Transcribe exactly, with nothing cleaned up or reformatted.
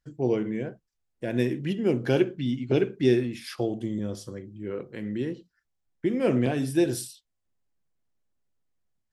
futbol oynuyor. Yani bilmiyorum, garip bir garip bir şov dünyasına gidiyor N B A. Bilmiyorum ya, izleriz.